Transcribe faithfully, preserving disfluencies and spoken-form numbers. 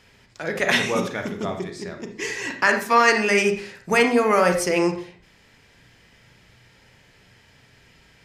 Okay. And the world's going to look after itself. And finally, when you're writing,